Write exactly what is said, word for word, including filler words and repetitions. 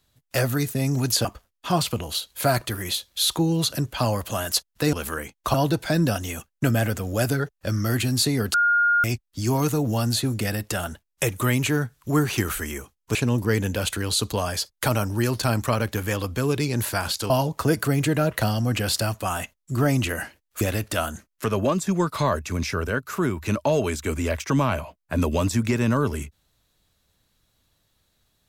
Everything would stop. Hospitals, factories, schools, and power plants. They delivery. Call depend on you. No matter the weather, emergency, or t- you're the ones who get it done. At Grainger, we're here for you. Grade industrial supplies. Count on real-time product availability and fast. Call, click Grainger dot com or just stop by. Grainger. Get it done. For the ones who work hard to ensure their crew can always go the extra mile, and the ones who get in early